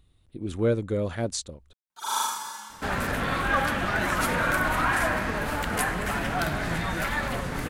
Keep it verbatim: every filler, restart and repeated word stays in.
It was where the girl had stopped.